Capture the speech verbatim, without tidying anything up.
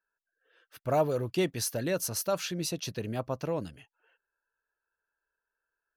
В правой руке пистолет с оставшимися четырьмя патронами.